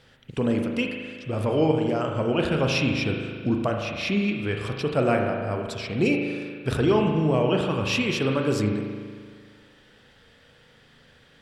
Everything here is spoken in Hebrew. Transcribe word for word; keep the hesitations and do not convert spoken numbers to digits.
עיתונאי ותיק, שבעברו היה העורך הראשי של אולפן שישי וחדשות הלילה בערוץ השני, וכיום הוא העורך הראשי של המגזין